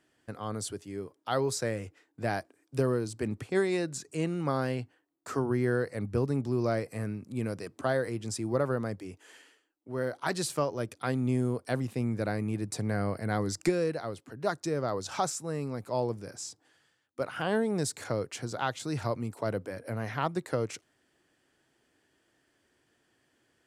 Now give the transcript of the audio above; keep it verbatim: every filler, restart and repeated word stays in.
and honest with you, I will say that there has been periods in my career and building Blue Light and, you know, the prior agency, whatever it might be, where I just felt like I knew everything that I needed to know, and I was good, I was productive, I was hustling, like all of this. But hiring this coach has actually helped me quite a bit. And I had the coach